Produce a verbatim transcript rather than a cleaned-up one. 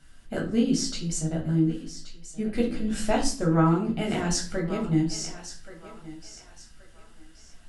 At least, he said at length, you could confess the wrong and ask forgiveness.